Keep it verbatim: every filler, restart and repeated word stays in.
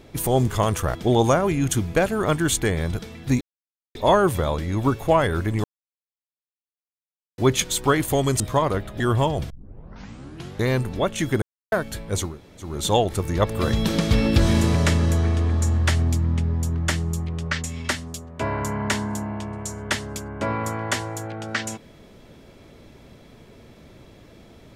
Foam contrast will allow you to better understand the R value required in your which spray foam and product for your home, and what you can expect as a, re as a result of the upgrade.